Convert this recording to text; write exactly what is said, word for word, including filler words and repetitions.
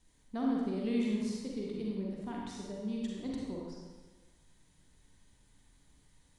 None of the illusions fitted in with the facts of their mutual intercourse.